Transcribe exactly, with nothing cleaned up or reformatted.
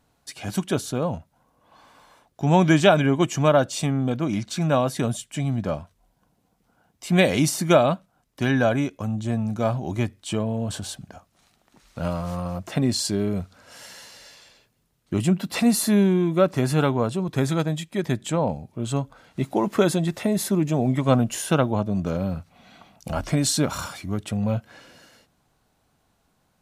계속 잤어요. 구멍되지 않으려고 주말 아침에도 일찍 나와서 연습 중입니다. 팀의 에이스가 될 날이 언젠가 오겠죠. 하셨습니다. 아, 테니스. 요즘 또 테니스가 대세라고 하죠. 뭐 대세가 된 지 꽤 됐죠. 그래서 이 골프에서 이제 테니스로 좀 옮겨가는 추세라고 하던데. 아, 테니스. 아, 이거 정말